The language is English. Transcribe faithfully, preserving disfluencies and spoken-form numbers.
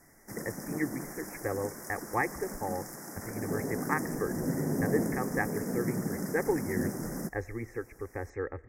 a senior research fellow at Wycliffe Hall at the University of Oxford. Now this comes after serving for several years as a research professor of